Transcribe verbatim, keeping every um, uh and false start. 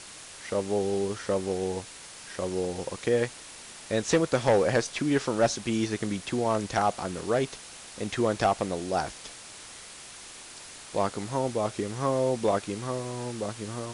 shovel, shovel, shovel, okay. And same with the hoe. It has two different recipes. It can be two on top on the right and two on top on the left. Block him home, block him home, block him home, block him home.